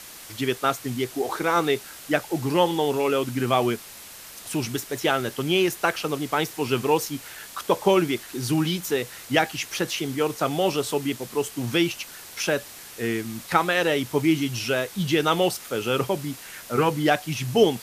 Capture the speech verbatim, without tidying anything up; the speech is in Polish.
w dziewiętnastym wieku ochrany, jak ogromną rolę odgrywały służby specjalne. To nie jest tak, szanowni państwo, że w Rosji ktokolwiek z ulicy, jakiś przedsiębiorca może sobie po prostu wyjść przed y, kamerę i powiedzieć, że idzie na Moskwę, że robi, robi jakiś bunt.